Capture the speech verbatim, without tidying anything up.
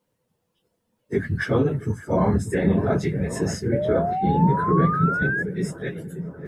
The controller performs any logic necessary to obtain the correct content for this state.